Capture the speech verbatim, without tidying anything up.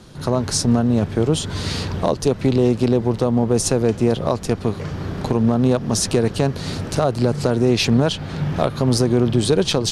Kalan kısımlarını yapıyoruz. Altyapı ile ilgili burada MOBESE ve diğer altyapı kurumlarının yapması gereken tadilatlar, değişimler arkamızda görüldüğü üzere çalışıyoruz.